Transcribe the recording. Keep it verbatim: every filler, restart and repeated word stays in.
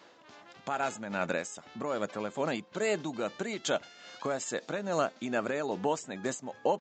Pa razmena adresa, brojeva telefona i preduga priča koja se prenela i na vrelo Bosne, gde smo